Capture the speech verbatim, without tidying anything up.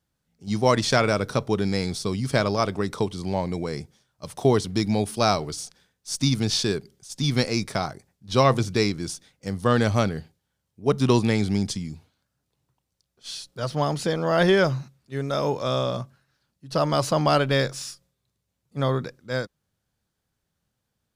You've already shouted out a couple of the names, so you've had a lot of great coaches along the way. Of course, Big Mo Flowers, Stephen Shipp, Stephen Aycock, Jarvis Davis, and Vernon Hunter. What do those names mean to you? That's why I'm sitting right here. You know, uh, you're talking about somebody that's, you know, that, that